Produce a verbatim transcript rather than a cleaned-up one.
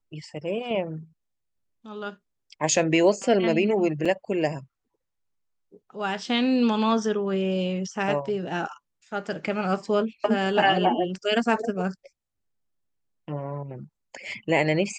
يا سلام. والله عشان بيوصل ما بينه عشان والبلاد كلها. وعشان مناظر، وساعات اه. بيبقى فترة كمان أطول، فلا فلا. الطيارة ساعات بتبقى أكتر. اه. لا انا نفسي